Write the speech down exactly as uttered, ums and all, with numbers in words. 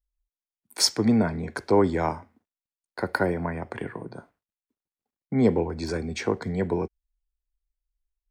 вспоминание, кто я, какая моя природа. Не было дизайна человека, не было